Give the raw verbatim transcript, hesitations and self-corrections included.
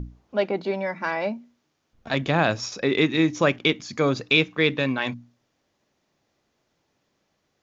Like a junior high? I guess. It, it's like it goes eighth grade, then ninth.